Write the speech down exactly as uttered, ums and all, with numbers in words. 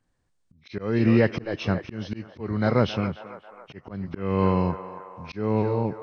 Yo diría que la Champions League por una razón, que cuando yo